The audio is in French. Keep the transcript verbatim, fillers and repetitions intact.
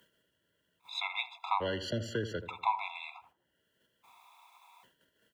Travaille sans cesse à t'embellir.